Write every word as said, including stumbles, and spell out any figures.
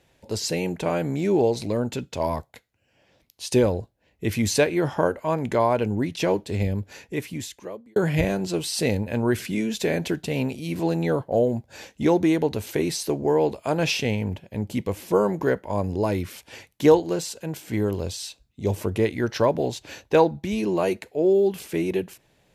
At the same time, mules learn to talk. Still, if you set your heart on God and reach out to Him, if you scrub your hands of sin and refuse to entertain evil in your home, you'll be able to face the world unashamed and keep a firm grip on life, guiltless and fearless. You'll forget your troubles. They'll be like old faded